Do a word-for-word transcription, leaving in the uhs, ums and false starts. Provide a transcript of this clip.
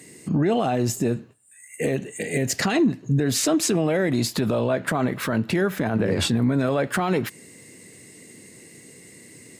realized that it it's kind of, there's some similarities to the Electronic Frontier Foundation. Yeah. And when the Electronic